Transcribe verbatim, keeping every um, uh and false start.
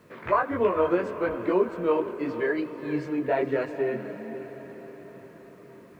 A lot of people don't know this, but goat's milk is very easily digested.